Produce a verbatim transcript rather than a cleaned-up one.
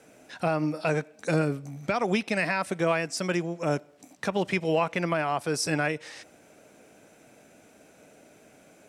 Um, a, a, about a week and a half ago, I had somebody, a couple of people walk into my office, and I